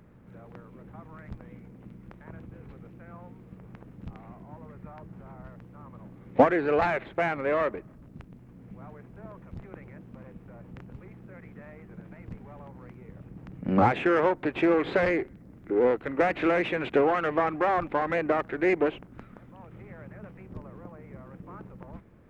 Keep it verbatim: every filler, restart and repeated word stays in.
Uh, we're recovering the canisters with the film. Uh, all the results are nominal. What is the lifespan of the orbit? Well, we're still computing it, but it's, uh, it's at least thirty days, and it may be well over a year. I sure hope that you'll say uh, congratulations to Werner von Braun for me and Doctor Debus.